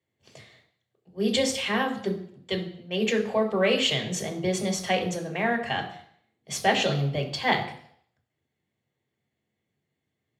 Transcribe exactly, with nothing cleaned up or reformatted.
We just have the the major corporations and business titans of America, especially in big tech.